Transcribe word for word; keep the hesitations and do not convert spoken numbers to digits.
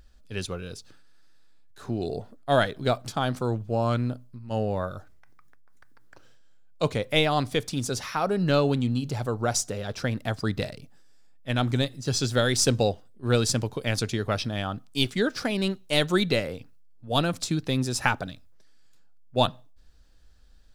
it is what it is. Cool. All right, we got time for one more. Okay, Aeon fifteen says, how to know when you need to have a rest day. I train every day. And I'm going to, just as very simple, really simple answer to your question, Aeon. If you're training every day, one of two things is happening. One,